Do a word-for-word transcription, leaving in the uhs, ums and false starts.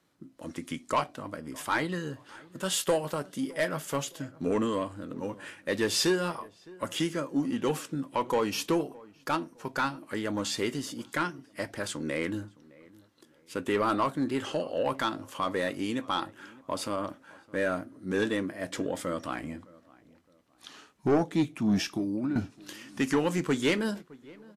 om det gik godt, og hvad vi fejlede. Og der står der de allerførste måneder, eller måneder, at jeg sidder og kigger ud i luften og går i stå gang på gang, og jeg må sættes i gang af personalet. Så det var nok en lidt hård overgang fra at være enebarn, og så være medlem af toogfyrre drenge. Hvor gik du i skole? Det gjorde vi på hjemmet.